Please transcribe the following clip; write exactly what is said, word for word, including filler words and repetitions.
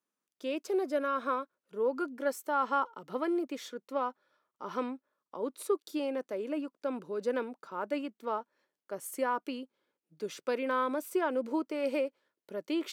केचन जनाः रोगग्रस्ताः अभवन् इति श्रुत्वा अहम् औत्सुक्येन तैलयुक्तं भोजनं खादयित्वा कस्यापि दुष्परिणामस्य अनुभूतेः प्रतीक्षे।